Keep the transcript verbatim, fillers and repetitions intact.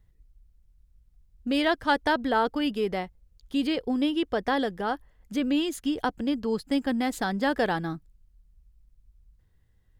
मेरा खाता ब्लाक होई गेदा ऐ की जे उ'नें गी पता लग्गा जे में इसगी अपने दोस्तें कन्नै सांझा करा नां।